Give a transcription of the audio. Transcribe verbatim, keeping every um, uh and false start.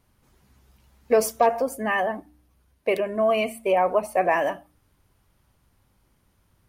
Los patos nadan, pero no es de agua salada.